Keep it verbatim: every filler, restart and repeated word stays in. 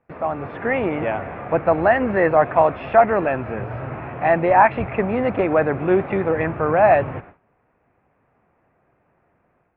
on the screen, yeah. But the lenses are called shutter lenses, and they actually communicate whether Bluetooth or infrared.